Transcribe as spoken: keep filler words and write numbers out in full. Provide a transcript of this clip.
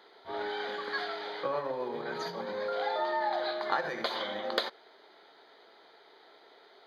Oh, that's funny. I think it's funny.